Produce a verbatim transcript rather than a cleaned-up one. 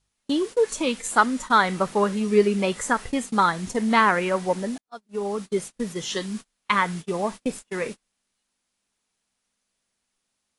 He will take some time before he really makes up his mind to marry a woman of your disposition and your history.